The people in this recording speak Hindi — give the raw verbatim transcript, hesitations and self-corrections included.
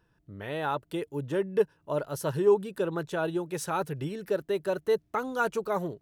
मैं आपके उजड्ड और असहयोगी कर्मचारियों के साथ डील करते करते तंग आ चुका हूँ।